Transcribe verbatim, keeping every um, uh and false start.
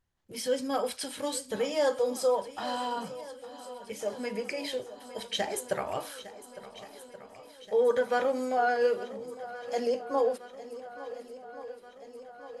wieso ist man oft so frustriert und so, ah, ich sag mir wirklich schon oft Scheiß drauf. Oder warum äh, erlebt man oft